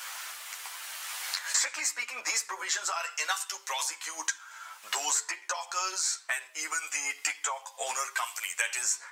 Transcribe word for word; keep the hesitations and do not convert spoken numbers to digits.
Strictly speaking, these provisions are enough to prosecute those TikTokers and even the TikTok owner company, that is